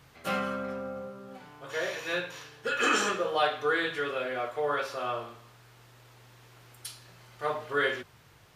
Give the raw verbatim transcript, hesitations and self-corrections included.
Okay, and then the like bridge or the uh, chorus, um, probably bridge.